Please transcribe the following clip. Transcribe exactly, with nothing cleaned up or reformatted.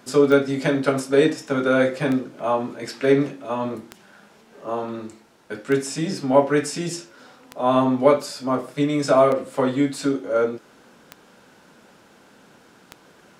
so that you can translate, so that I can um, explain um, um, precis, more precise um, what my feelings are for you to. Um,